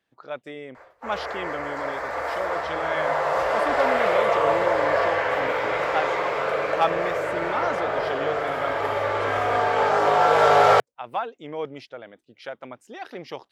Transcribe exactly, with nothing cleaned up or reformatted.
קראטיים, משקיעים במיומנויות התקשורת שלהם, עושים כל מיני דברים שעולים למשוך תחום. אז המשימה הזאת של להיות בן אדם אבל היא מאוד משתלמת, כי כשאתה מצליח למשוך